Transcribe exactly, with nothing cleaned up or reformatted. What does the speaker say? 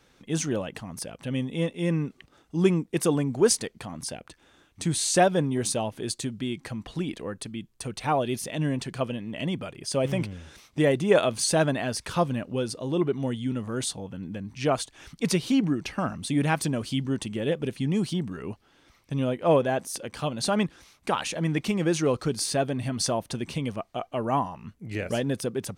Israelite concept. I mean, in, in ling, it's a linguistic concept. To seven yourself is to be complete or to be totality. It's to enter into covenant in anybody. So I think mm. the idea of seven as covenant was a little bit more universal than than just, it's a Hebrew term. So you'd have to know Hebrew to get it. But if you knew Hebrew, then you're like, oh, that's a covenant. So I mean, gosh, I mean, the king of Israel could seven himself to the king of Aram, yes, right? And it's a it's a